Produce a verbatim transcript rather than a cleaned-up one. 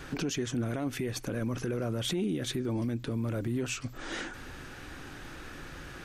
Nosotros sí es una gran fiesta, la hemos celebrado así y ha sido un momento maravilloso.